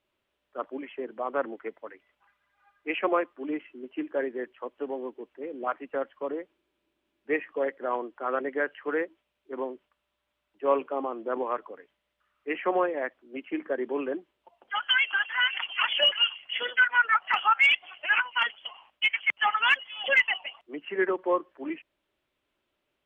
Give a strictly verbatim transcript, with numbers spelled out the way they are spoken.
তা পুলিশের বাধার মুখে পড়ে। এ সময় পুলিশ মিছিলকারীদের ছত্রভঙ্গ করতে লাঠিচার্জ করে, বেশ কয়েক রাউন্ড কাঁদানে গ্যাস ছোড়ে এবং জল কামান ব্যবহার করে। এ সময় এক মিছিলকারী বললেন, মিছিলের ওপর পুলিশ